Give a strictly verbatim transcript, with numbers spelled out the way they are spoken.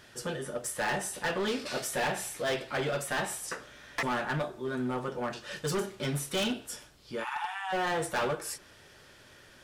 This one is Obsessed, I believe. Obsessed. Like, are you obsessed? One, I'm in love with orange. This was Instinct. Yes, that looks...